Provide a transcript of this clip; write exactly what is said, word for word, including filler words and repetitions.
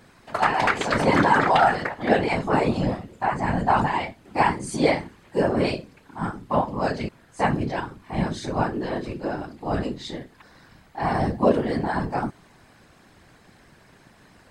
呃，首先呢，我热烈欢迎大家的到来，感谢各位啊，包括这个三会长，还有使馆的这个郭领事，呃，郭主任呢刚。